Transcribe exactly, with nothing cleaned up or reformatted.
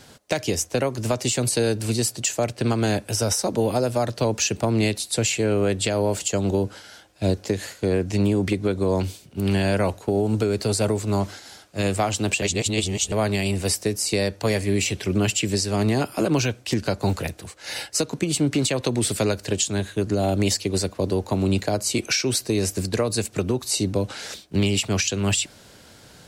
Tak jest, rok dwa tysiące dwudziesty czwarty mamy za sobą, ale warto przypomnieć, co się działo w ciągu tych dni ubiegłego roku. Były to zarówno ważne działania, inwestycje, pojawiły się trudności, wyzwania, ale może kilka konkretów. Zakupiliśmy pięć autobusów elektrycznych dla Miejskiego Zakładu Komunikacji. Szósty jest w drodze, w produkcji, bo mieliśmy oszczędności